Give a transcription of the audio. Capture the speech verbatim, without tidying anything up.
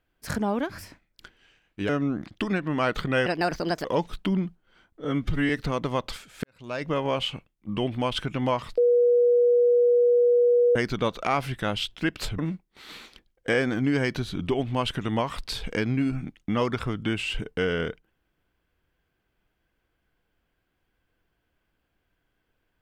genodigd? Ja, um, toen hebben we me uitgenodigd. Nodig, omdat we ook toen een project hadden wat vergelijkbaar was. De ontmaskerde macht. Heette dat Afrika stript. En nu heet het De Ontmaskerde Macht. En nu nodigen we dus Uh,